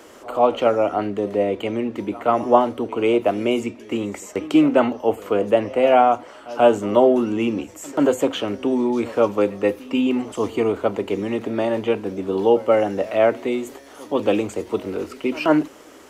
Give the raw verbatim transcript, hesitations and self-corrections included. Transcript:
culture and the community become one to create amazing things. The kingdom of Dantera has no limits. On the section two we have the team, so here we have the community manager, the developer and the artist. All the links I put in the description. And